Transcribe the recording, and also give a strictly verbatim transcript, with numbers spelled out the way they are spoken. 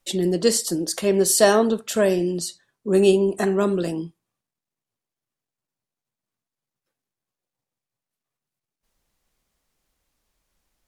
In the distance came the sound of trains, ringing and rumbling.